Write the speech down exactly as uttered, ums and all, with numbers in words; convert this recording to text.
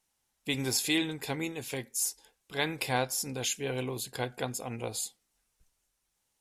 Wegen des fehlenden Kamineffekts brennen Kerzen in der Schwerelosigkeit ganz anders.